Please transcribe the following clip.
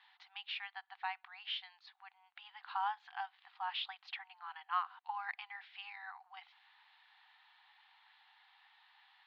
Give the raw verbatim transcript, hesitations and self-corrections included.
to make sure that the vibrations wouldn't be the cause of the flashlights turning on and off, or interfere with